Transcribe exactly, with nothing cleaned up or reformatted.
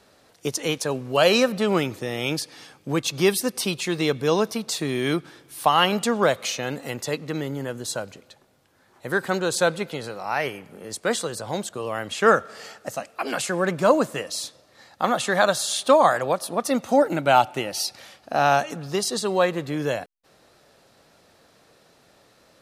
It's, it's a way of doing things which gives the teacher the ability to find direction and take dominion of the subject. Have you ever come to a subject and you say, I, especially as a homeschooler, I'm sure, it's like, I'm not sure where to go with this. I'm not sure how to start. What's, what's important about this? Uh, this is a way to do that.